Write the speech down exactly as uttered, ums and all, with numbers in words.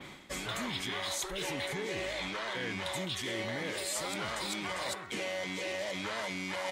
D J Special K and D J Mix.